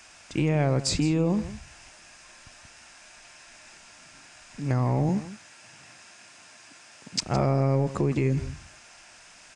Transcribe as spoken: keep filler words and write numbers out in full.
Yeah, let's heal. No. Uh, what can we do?